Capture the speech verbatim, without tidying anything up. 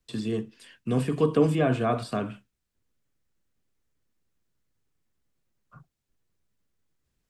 dizer, não ficou tão viajado, sabe?